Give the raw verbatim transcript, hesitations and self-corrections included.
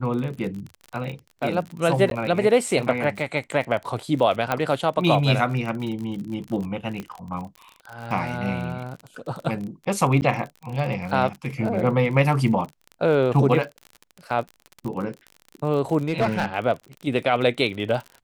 โน้ตเริ่มเปลี่ยนอะไรเปลี่ยนแล้วมันจะแล้วมันจะได้เสียงแบบแกรกแกรกแบบของคีย์บอร์ดไหมครับที่เขาชอบประกอบกันมีครับมีครับมีมีมีปุ่มเมคานิกของเมาส์ขายในมันก็สวิตช์อะฮะมันก็อย่างนั้นแต่คือมันก็ไม่ไม่เท่าคีย์บอร์ดเออถูกเลยครับถูกเลยเออคุณนี่ก็หาแบบกิจกรรมอะไรเก่งดีนะ